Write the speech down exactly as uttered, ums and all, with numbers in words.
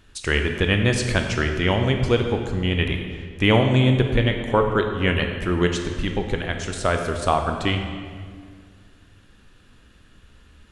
stated that in this country, the only political community, the only independent corporate unit through which the people can exercise their sovereignty